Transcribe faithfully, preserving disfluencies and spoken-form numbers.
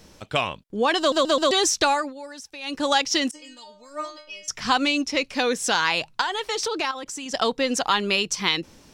One of the largest Star Wars fan collections in the world is coming to Cosi. Unofficial Galaxies opens on May tenth.